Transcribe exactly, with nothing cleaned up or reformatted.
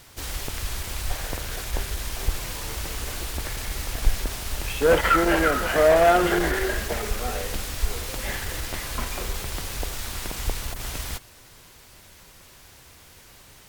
Shifting your pan.